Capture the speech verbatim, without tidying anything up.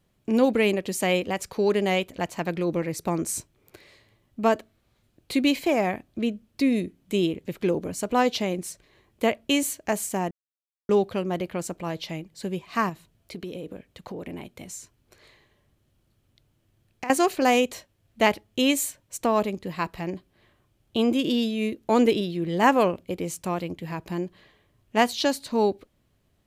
no-brainer to say, let's coordinate, let's have a global response. But to be fair, we do deal with global supply chains. There is, as said, local medical supply chain, so we have to be able to coordinate this. As of late, that is starting to happen. In the E U, on the E U level, it is starting to happen. Let's just hope